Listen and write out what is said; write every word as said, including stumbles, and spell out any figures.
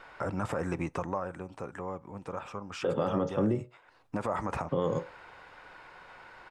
النفق اللي بيطلع اللي انت اللي هو وانت رايح شرم الشيخ تبع احمد بتعدي عليه. حمدي. نفق احمد حمدي. اه.